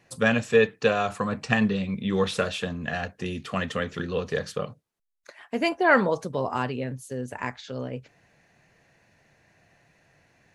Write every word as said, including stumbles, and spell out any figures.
benefit uh, from attending your session at the twenty twenty-three Loyalty Expo? I think there are multiple audiences, actually.